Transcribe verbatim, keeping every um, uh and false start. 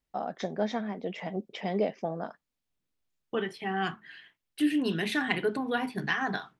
呃，整个上海就全全给封了。我的天啊，就是你们上海这个动作还挺大的。